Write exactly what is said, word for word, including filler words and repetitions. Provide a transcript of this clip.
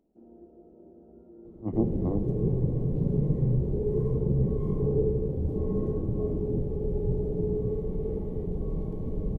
Mmh mh. Mmh.